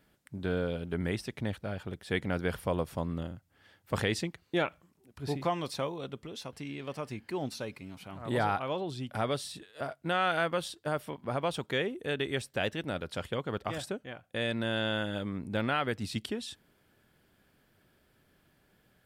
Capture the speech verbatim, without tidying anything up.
de, de meesterknecht eigenlijk. Zeker na het wegvallen van, uh, van Geesink. Ja, precies. Hoe kwam dat zo, de plus? Had hij, wat had hij? Keelontsteking of zo? Hij ja, was al, hij was al ziek. Hij was, uh, nou, hij was, hij, hij was oké. Okay. Uh, de eerste tijdrit, nou, dat zag je ook. Hij werd achtste. Ja, ja. En uh, daarna werd hij ziekjes.